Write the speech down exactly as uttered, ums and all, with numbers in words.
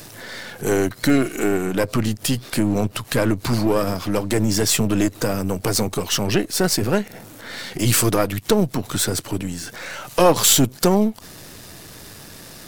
euh, que euh, la politique, ou en tout cas le pouvoir, l'organisation de l'État n'ont pas encore changé, ça c'est vrai. Et il faudra du temps pour que ça se produise. Or, ce temps,